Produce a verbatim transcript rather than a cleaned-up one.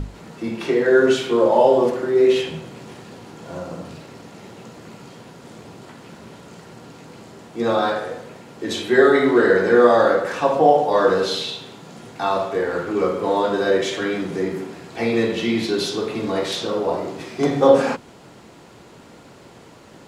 He cares for all of creation. Um, you know, I, it's very rare. There are a couple artists out there who have gone to that extreme. They've painted Jesus looking like Snow White. You know.